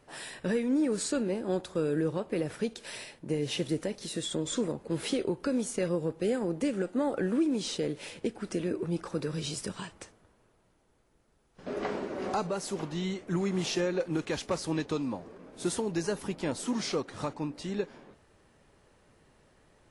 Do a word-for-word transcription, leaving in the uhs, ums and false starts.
Réunis au sommet entre l'Europe et l'Afrique, des chefs d'État qui se sont souvent confiés au commissaire européen au développement Louis Michel. Écoutez-le au micro de Régis de Ratte. Abasourdi, Louis Michel ne cache pas son étonnement. Ce sont des Africains sous le choc, raconte-t-il.